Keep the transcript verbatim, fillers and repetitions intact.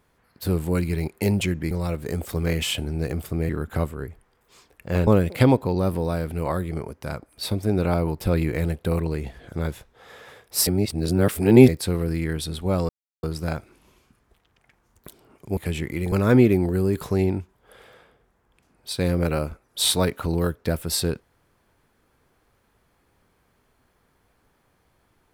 to avoid getting injured, being a lot of inflammation and the inflammatory recovery. And on a chemical level, I have no argument with that. Something that I will tell you anecdotally, and I've seen these nerfs over the years as well, is that because you're eating, when I'm eating really clean, say I'm at a slight caloric deficit,